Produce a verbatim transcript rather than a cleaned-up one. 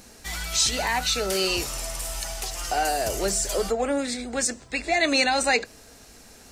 she actually uh, was the one who was a big fan of me, and I was like,